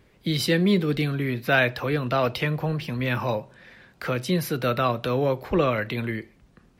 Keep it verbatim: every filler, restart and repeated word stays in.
一些密度定律在投影到天空平面后，可近似得到德沃库勒尔定律。